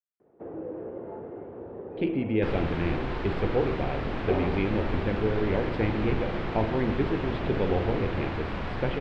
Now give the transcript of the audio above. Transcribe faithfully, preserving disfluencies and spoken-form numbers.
K P B S On Demand is supported by the Museum of Contemporary Art San Diego, offering visitors to the La Jolla campus special